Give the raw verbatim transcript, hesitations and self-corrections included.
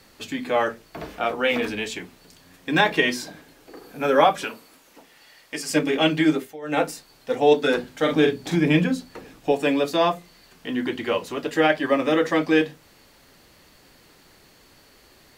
streetcar, uh, rain is an issue. In that case, another option is to simply undo the four nuts that hold the trunk lid to the hinges. Whole thing lifts off and you're good to go. So at the track you run without a trunk lid,